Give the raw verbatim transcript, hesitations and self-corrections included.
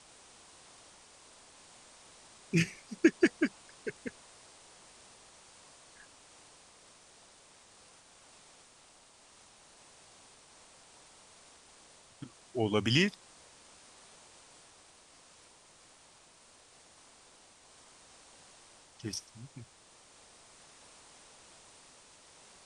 Olabilir. Kesinlikle.